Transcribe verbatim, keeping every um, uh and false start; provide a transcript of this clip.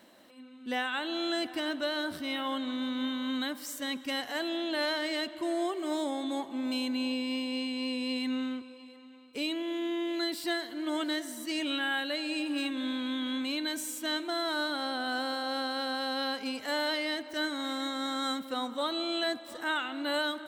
لعلك باخع نفسك ألا يكونوا مؤمنين إن نشأ ننزل عليهم من السماء آية فظلت أعناقهم